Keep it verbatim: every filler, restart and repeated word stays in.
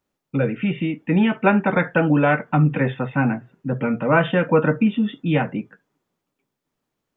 L'edifici tenia planta rectangular amb tres façanes, de planta baixa, quatre pisos i àtic.